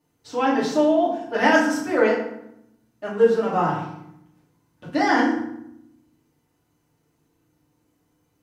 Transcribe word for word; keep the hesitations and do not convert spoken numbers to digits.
So I'm a soul that has the Spirit and lives in a body. But then,